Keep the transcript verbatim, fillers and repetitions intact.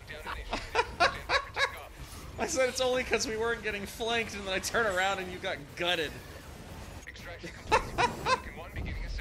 I said it's only because we weren't getting flanked, and then I turn around and you got gutted.